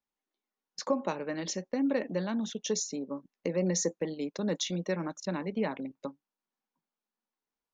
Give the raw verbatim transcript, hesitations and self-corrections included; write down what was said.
Scomparve nel settembre dell'anno successivo e venne seppellito nel cimitero nazionale di Arlington.